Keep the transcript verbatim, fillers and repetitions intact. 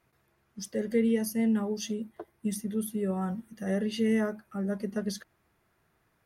Ustelkeria zen nagusi instituzioan, eta herri xeheak aldaketak eskatu zituen.